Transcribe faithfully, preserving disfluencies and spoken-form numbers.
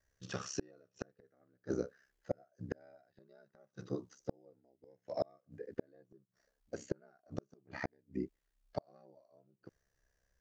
الشخصيه نفسها كانت عامله كذا. فده عشان يعني تعرف تطو- تتصور الموضوع، فاه ده, ده لازم. بس انا بزرب الحاجات دي، فاه هو اه ممكن